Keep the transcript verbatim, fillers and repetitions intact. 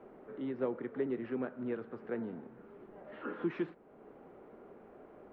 и за укрепление режима нераспространения. Существует